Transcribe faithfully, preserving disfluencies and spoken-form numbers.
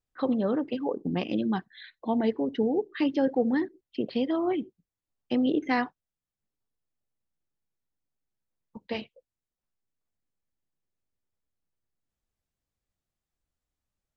không nhớ được cái hội của mẹ, nhưng mà có mấy cô chú hay chơi cùng á, chỉ thế thôi. Em nghĩ sao? Ok.